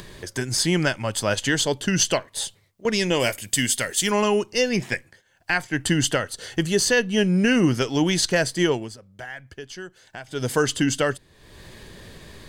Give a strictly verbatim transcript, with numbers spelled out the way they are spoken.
It didn't see him that much last year, saw two starts. What do you know after two starts? You don't know anything after two starts. If you said you knew that Luis Castillo was a bad pitcher after the first two starts,